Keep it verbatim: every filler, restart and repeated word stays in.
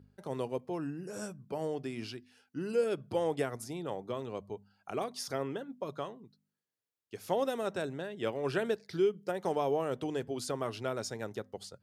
qu'on n'aura pas le bon D G, le bon gardien, là, on ne gagnera pas. Alors qu'ils ne se rendent même pas compte que fondamentalement, ils n'auront jamais de club tant qu'on va avoir un taux d'imposition marginale à cinquante-quatre pour cent.